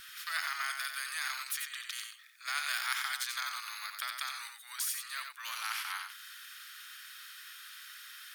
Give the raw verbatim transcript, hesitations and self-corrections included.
ƒe amadede nye aŋutiɖiɖi la le axadzi na nɔnɔmetata nogo si nye blɔ la xa.